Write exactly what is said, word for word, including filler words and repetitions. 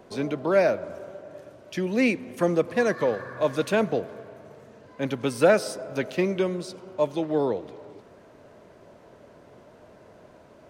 into bread, to leap from the pinnacle of the temple, and to possess the kingdoms of the world.